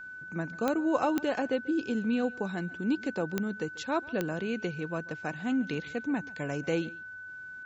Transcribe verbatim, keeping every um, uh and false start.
خدمتګار وو او د ادبي علمي او پوهنتوني کتابونو د چاپ له لارې د هیواد د فرهنګ ډیر خدمت کړی دی.